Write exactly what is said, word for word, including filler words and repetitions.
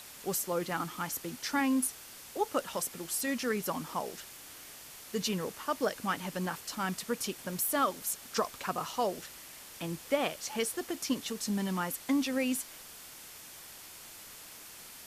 or slow down high-speed trains, or put hospital surgeries on hold. The general public might have enough time to protect themselves, drop, cover, hold, and that has the potential to minimise injuries